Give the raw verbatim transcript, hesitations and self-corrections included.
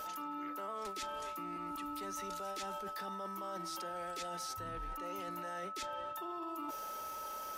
No, mm, you can see, but I've become a monster, lost every day and night. Ooh.